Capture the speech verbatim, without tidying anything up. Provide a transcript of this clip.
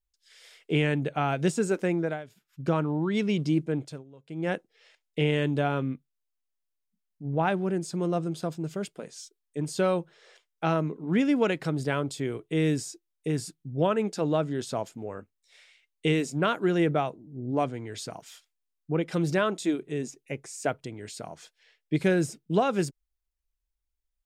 And uh, this is a thing that I've gone really deep into looking at. And um, why wouldn't someone love themselves in the first place? And so um, really what it comes down to is, is wanting to love yourself more is not really about loving yourself. What it comes down to is accepting yourself, because love is